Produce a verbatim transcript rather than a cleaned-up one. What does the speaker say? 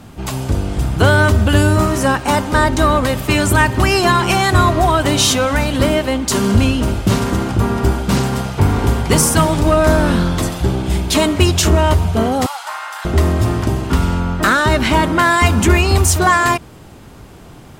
The blues are at my door, it feels like we are in a war. This sure ain't living to me. This old world can be trouble. I've had my dreams fly.